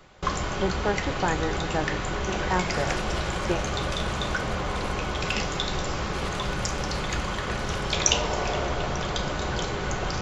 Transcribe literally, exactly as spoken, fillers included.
His first assignment was as assistant pastor at Saint